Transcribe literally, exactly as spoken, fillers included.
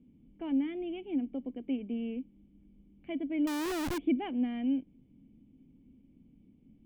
ก่อนหน้านี้ก็เห็นทำตัวปกติดีใครจะไปรู้ว่าจะคิดแบบนั้น